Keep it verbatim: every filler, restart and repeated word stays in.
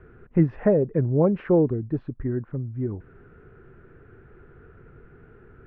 His head and one shoulder disappeared from view.